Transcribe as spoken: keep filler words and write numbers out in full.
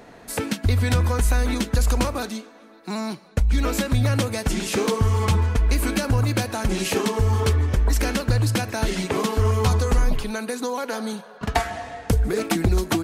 If you no concern you, just come on body. Mm. You know say me I no get issue. If you get money better me show. This cannot get this scatter ego. Out the ranking and there's no other me. Make you no go